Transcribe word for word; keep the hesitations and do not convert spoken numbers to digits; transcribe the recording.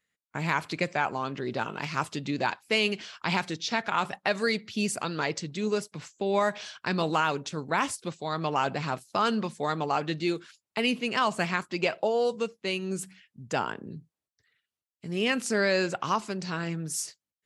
I have to get that laundry done. I have to do that thing. I have to check off every piece on my to-do list before I'm allowed to rest, before I'm allowed to have fun, before I'm allowed to do anything else. I have to get all the things done. And the answer is oftentimes